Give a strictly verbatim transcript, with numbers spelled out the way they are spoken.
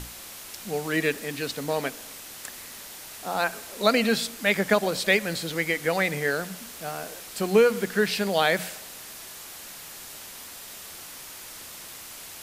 We'll read it in just a moment. Uh, let me just make a couple of statements as we get going here. Uh, to live the Christian life